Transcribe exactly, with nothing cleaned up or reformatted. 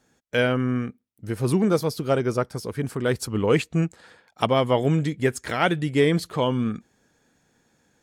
Ähm, wir versuchen das, was du gerade gesagt hast, auf jeden Fall gleich zu beleuchten. Aber warum die, jetzt gerade die Gamescom